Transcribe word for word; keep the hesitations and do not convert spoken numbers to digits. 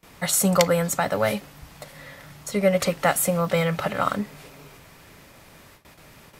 are single bands, by the way. So you're going to take that single band and put it on.